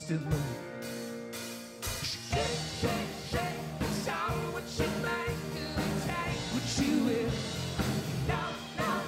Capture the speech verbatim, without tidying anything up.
to the moon. Shake, shake, shake, that's all what you make. Take what you will. No, no,